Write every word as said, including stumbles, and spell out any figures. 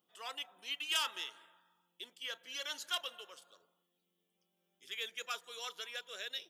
Electronic media में इनकी appearance का बंदोबस्त करो, इसलिए इनके पास कोई और जरिया तो है नहीं।